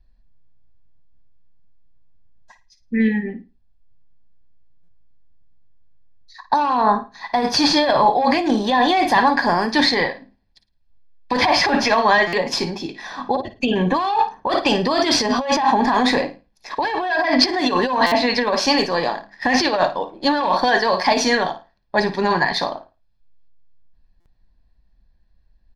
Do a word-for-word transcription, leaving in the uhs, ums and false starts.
嗯。哦，呃，其实我我跟你一样，因为咱们可能就是不太受折磨的这个群体，我顶多我顶多就是喝一下红糖水，我也不知道它是真的有用还是这种心理作用，可能是我我因为我喝了之后开心了，我就不那么难受了。